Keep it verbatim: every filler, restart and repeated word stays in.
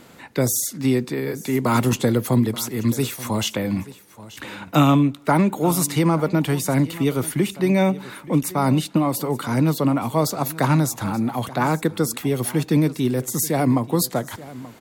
dass die, die, die Beratungsstelle vom L I B S eben sich vorstellen. Ähm, dann großes Thema wird natürlich sein queere Flüchtlinge, und zwar nicht nur aus der Ukraine, sondern auch aus Afghanistan. Auch da gibt es queere Flüchtlinge, die letztes Jahr im August, da